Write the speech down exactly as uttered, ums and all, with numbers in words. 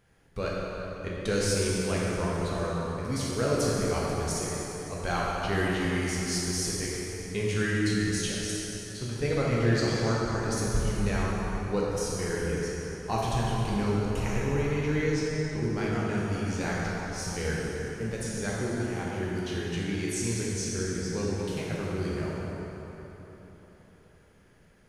But it does seem like the Broncos are at least relatively optimistic about Jerry Jeudy's specific injury to his chest. So the thing about injuries is a hard part is to pin down what the severity is. Oftentimes we can know what the category of injury is, but we might not know the exact severity. And that's exactly what we have here with Jerry Jeudy. It seems like the severity is low, but we can't ever really know.